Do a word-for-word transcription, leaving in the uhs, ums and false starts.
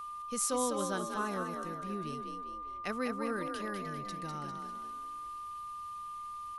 His soul was on fire with their beauty. Every word carried him to God.